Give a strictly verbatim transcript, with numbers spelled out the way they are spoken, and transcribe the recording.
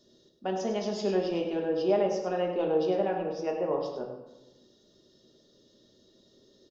Va ensenyar Sociologia i Teologia a l'Escola de Teologia de la Universitat de Boston.